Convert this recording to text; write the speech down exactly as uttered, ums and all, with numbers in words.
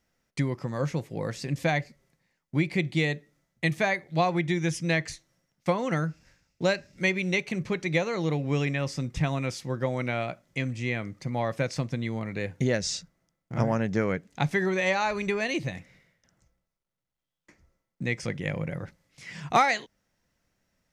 do a commercial for us. In fact, we could get, in fact, while we do this next phoner, let maybe Nick can put together a little Willie Nelson telling us we're going to M G M tomorrow, if that's something you want to do. Yes, All I right. want to do it. I figure with A I, we can do anything. Nick's like, yeah, whatever. All right.